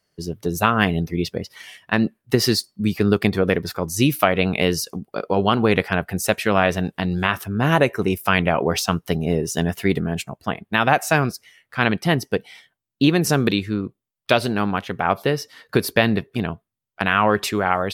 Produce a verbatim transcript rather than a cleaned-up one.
of design in three D space. And this is, we can look into it later, but it's called Z-fighting, is a, one way to kind of conceptualize and, and mathematically find out where something is in a three-dimensional plane. Now that sounds kind of intense, but even somebody who doesn't know much about this could spend, you know, an hour, two hours